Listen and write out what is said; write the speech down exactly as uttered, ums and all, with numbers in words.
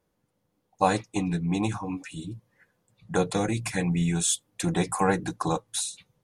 Like in the Mini-Humpy, Dotori can be used to decorate the clubs.